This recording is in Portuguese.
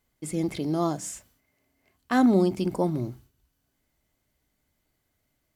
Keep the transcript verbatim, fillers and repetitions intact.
entre nós, há muito em comum.